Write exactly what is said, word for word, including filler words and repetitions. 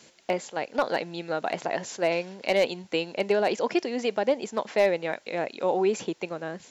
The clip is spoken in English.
as like not like meme lah, but as like a slang and then in thing, and they were like it's okay to use it, but then it's not fair when you're you're, you're always hating on us.